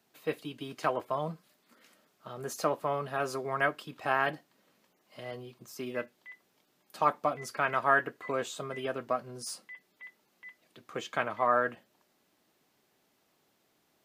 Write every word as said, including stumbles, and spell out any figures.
fifty B telephone. Um, this telephone has a worn out keypad, and you can see the talk button's kind of hard to push. Some of the other buttons you have to push kind of hard.